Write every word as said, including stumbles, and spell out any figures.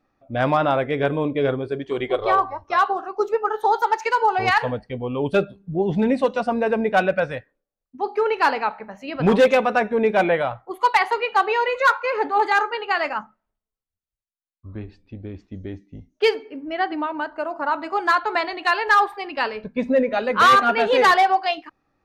मेहमान आ रखे घर में, उनके घर में से भी चोरी कर रहा हूँ। क्या बोल रहे हो? कुछ भी बोल रहे हो, सोच समझ के तो बोलो यार। समझ के बोलो। उसे वो उसने नहीं सोचा समझा जब निकाले पैसे। वो क्यों निकालेगा आपके पैसे ये बताओ? मुझे क्या पता क्यों निकालेगा? उसको पैसों की कमी हो रही जो आपके दो हजार रुपए निकालेगा। बेइज्जती बेइज्जती बेइज्जती। किस मेरा दिमाग मत करो खराब। देखो ना तो मैंने निकाले ना उसने निकाले। तो किसने निकाले? आपने ही डाले वो कहीं।